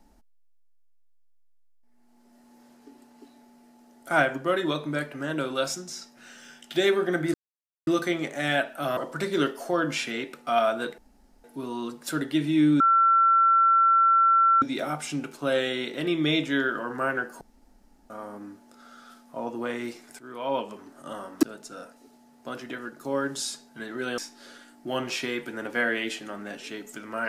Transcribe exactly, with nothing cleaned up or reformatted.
Hi everybody, welcome back to Mando Lessons. Today we're going to be looking at uh, a particular chord shape uh, that will sort of give you the option to play any major or minor chord um, all the way through all of them. Um, so it's a bunch of different chords, and it really is one shape and then a variation on that shape for the minor.